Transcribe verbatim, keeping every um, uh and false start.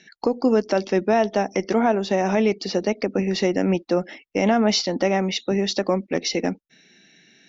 Kokkuvõtvalt võib öelda, et roheluse ja hallituse tekkepõhjuseid on mitu ja enamasti on tegemist põhjuste kompleksiga.